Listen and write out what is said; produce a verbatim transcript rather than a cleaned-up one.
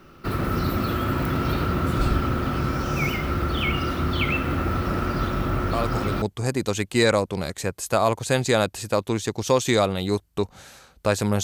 Alkoholi muuttui heti tosi kieroutuneeksi, että sitä alkoi sen sijaan, että sitä tulisi joku sosiaalinen juttu tai semmoinen